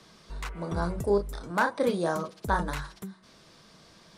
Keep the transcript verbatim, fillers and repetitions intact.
mengangkut material tanah.